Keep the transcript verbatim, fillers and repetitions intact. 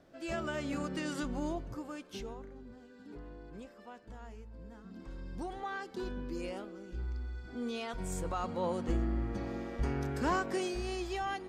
Делают из буквы черной, не хватает нам бумаги белой, нет свободы, как ее